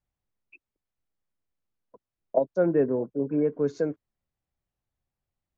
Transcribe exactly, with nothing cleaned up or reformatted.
Option दे दो क्योंकि ये क्वेश्चन।